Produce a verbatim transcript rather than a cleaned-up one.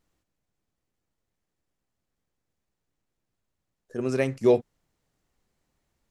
Kırmızı renk yok.